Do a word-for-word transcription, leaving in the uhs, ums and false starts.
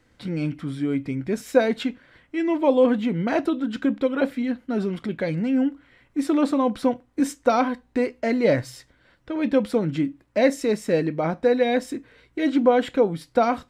quinhentos e oitenta e sete, e no valor de método de criptografia, nós vamos clicar em nenhum e selecionar a opção Star T L S. Então vai ter a opção de S S L barra T L S e a de baixo que é o Star